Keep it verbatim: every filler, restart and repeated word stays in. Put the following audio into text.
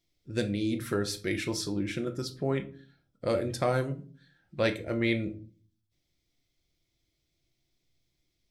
the need for a spatial solution at this point uh, in time. Like, I mean,